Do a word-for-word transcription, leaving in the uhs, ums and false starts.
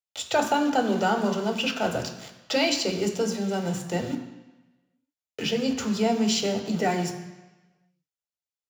Czasami ta nuda może nam przeszkadzać. Częściej jest to związane z tym, że nie czujemy się idealnie